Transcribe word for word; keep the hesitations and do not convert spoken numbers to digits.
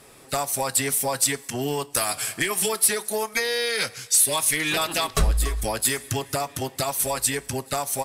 Tá fode, fode puta, eu vou te comer, sua filha da pode, pode puta, puta, fode, puta, fode.